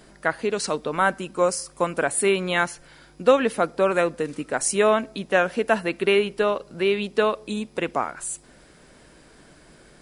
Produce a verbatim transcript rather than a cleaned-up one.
cajeros automáticos, contraseñas, doble factor de autenticación y tarjetas de crédito, débito y prepagas.